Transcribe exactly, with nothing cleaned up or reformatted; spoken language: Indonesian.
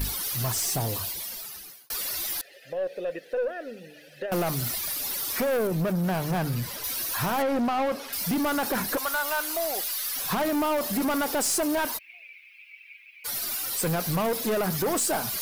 masalah. Mau telah ditelan dalam kemenangan. Hai maut, di manakah kemenanganmu? Hai maut, di manakah sengat? Sengat maut ialah dosa.